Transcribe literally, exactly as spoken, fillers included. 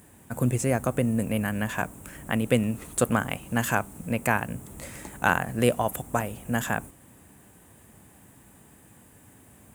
คุณพิชยาก็เป็นหนึ่งในนั้นนะครับอันนี้เป็นจดหมายนะครับในการเลย์ออฟออกไปนะครับ